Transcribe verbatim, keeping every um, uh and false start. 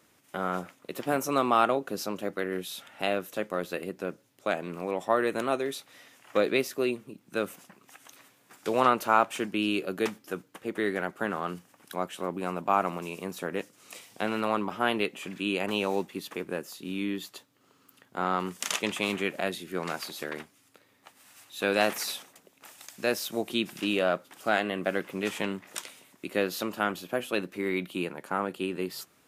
Uh, it depends on the model, because some typewriters have type bars that hit the platen a little harder than others. But basically, the the one on top should be a good, the paper you're going to print on. Well, actually, it'll be on the bottom when you insert it. And then the one behind it should be any old piece of paper that's used. Um, you can change it as you feel necessary. So that's, this will keep the uh, platen in better condition, because sometimes, especially the period key and the comma key, they